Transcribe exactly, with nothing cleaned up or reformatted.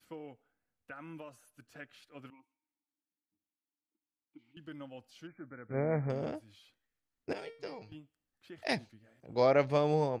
von dem, was der Text oder der Schreiber noch schreiben über eine Uhum. Das ist Não, então. Geschichte. É. Agora vamos